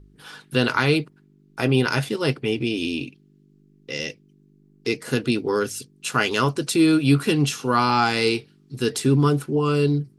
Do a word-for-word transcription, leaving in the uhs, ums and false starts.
then I I mean, I feel like maybe it it could be worth trying out the two. You can try the two month one